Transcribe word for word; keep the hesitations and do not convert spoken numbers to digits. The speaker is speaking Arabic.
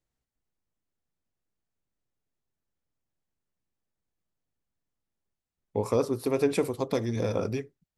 وخلاص وتسيبها تنشف وتحطها جديد- قديم.